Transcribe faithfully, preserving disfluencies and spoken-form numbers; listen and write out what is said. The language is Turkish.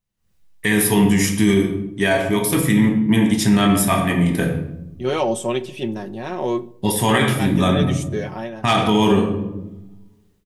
En son düştüğü yer yoksa filmin içinden bir sahne miydi? Yo yo, o sonraki filmden ya. O O sonraki filmden filmden kendine mi? düştü aynen. Ha, doğru.